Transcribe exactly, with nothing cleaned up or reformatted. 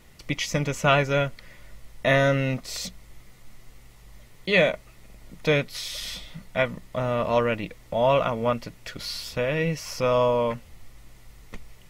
speech synthesizer, and yeah, that's uh, already all I wanted to say. So